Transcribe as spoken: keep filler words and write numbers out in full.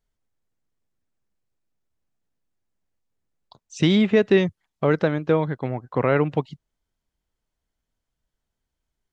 Sí, fíjate, ahora también tengo que como que correr un poquito.